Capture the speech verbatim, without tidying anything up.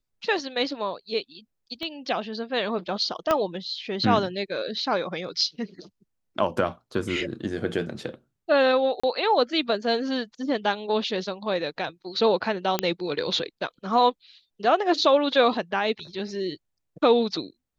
确实没什么，也一一定缴学生费的人会比较少，但我们学校的那个校友很有钱。嗯、哦，对啊，就是一直会捐点钱。对，我我因为我自己本身是之前当过学生会的干部，所以我看得到内部的流水账。然后你知道那个收入就有很大一笔就是课务组